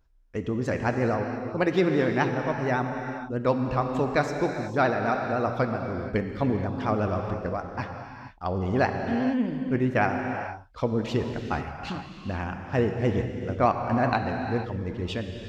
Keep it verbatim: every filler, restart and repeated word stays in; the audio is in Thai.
เป็นตัววิสัยทัศน์ที่เราก็ไม่ได้คิดคนเดียวนะแล้วก็พยายามระดมทำโฟกัสควบคุมย่อยอะไรแล้วแล้วเราค่อยมาดูเป็นข้อมูลนำเข้าแล้วเราถึงจะว่าอ่ะเอาอย่างนี้แหละเพื่อที่จะคอมมูนิเคชกันไปนะฮะให้ให้เห็นแล้วก็อันนั้นอันหนึ่งเรื่องคอมมูนิเคชัน